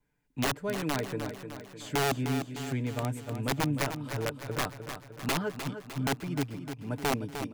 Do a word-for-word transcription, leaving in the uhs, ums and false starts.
ꯃꯊ꯭ꯋꯥꯏ ꯅꯨꯡꯉꯥꯏꯇꯅ ꯁ꯭ꯔꯤꯒꯤꯔꯤ ꯁ꯭ꯔꯤꯅꯤꯕꯥꯁ ꯃꯌꯨꯝꯗ ꯍꯜꯂꯛꯂꯒ ꯃꯍꯥꯛꯀꯤ ꯅꯨꯄꯤꯗꯒꯤ ꯃꯇꯦꯡ ꯅꯤꯈꯤ꯫